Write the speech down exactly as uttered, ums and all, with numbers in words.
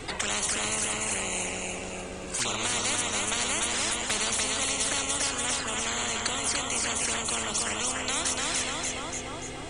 formales, formales, pero sí realizamos una jornada de concientización con los alumnos